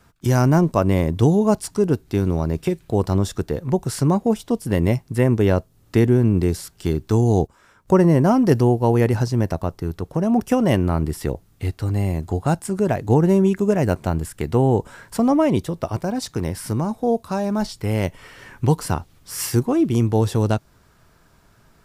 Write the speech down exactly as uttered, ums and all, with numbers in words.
いやなんかね動画作るっていうのはね結構楽しくて、僕スマホ一つでね全部やってるんですけど、これねなんで動画をやり始めたかっていうと、これも去年なんですよ。えっとねごがつぐらい、ゴールデンウィークぐらいだったんですけど、その前にちょっと新しくねスマホを変えまして、僕さすごい貧乏症だ